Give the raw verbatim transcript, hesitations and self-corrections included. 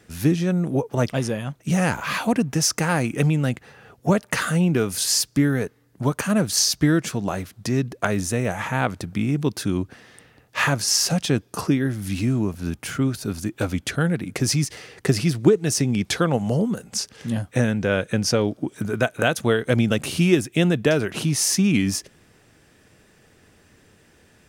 vision? What, like Isaiah? Yeah. How did this guy, I mean, like, what kind of spirit, what kind of spiritual life did Isaiah have to be able to have such a clear view of the truth of the of eternity? Because he's because he's witnessing eternal moments. Yeah. And uh, and so that that's where, I mean, like, he is in the desert. He sees